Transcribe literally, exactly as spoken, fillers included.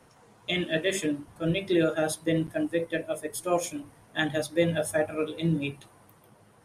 In addition, Coniglio has been convicted of extortion and has been a federal inmate.